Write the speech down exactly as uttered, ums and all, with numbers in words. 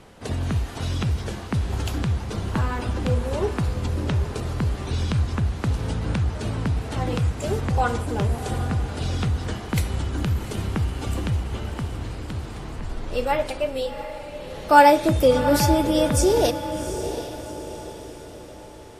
আর হলুদ আর একটু কর্নফ্লাওয়ার। এবার এটাকে মেক কড়াইতে তেল বসিয়ে দিয়েছি।